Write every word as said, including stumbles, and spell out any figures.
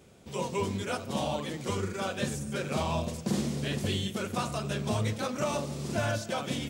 Då hungrat magen kurrar desperat, med vi förfastande magekamrat, när ska vi